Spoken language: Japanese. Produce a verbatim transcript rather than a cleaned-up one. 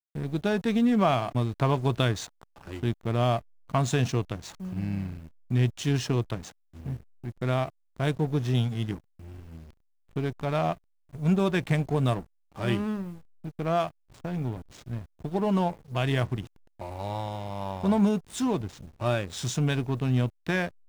具体的にはまずタバコ対策、はい、それから感染症対策、うん、熱中症対策、ね、それから外国人医療、うん、それから運動で健康になろう、はい、それから最後はですね、心のバリアフリー、あこのむっつをですね、はい、進めることによって